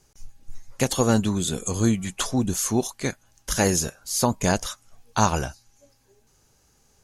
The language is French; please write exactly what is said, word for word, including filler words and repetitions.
quatre-vingt-douze rue du Trou de Fourques, treize, cent quatre, Arles